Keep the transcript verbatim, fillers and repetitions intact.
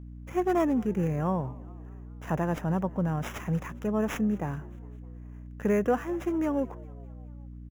퇴근하는 길이에요. 자다가 전화 받고 나와서 잠이 다 깨버렸습니다. 그래도 한 생명을